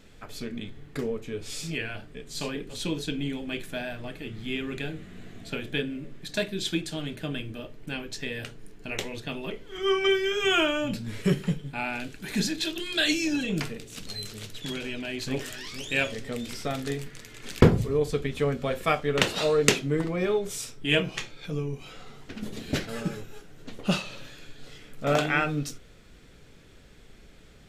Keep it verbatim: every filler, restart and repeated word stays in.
absolutely gorgeous. Yeah. It's, so it's, I saw this at New York Make Fair like a year ago. So it's been it's taken a sweet time in coming, but now it's here, and everyone's kind of like, oh my god! And because it's just amazing. It's amazing. It's really amazing. Oh, yeah. Here comes Sandy. We'll also be joined by fabulous orange moon wheels. Yep. Oh, hello. Hello. uh, um, and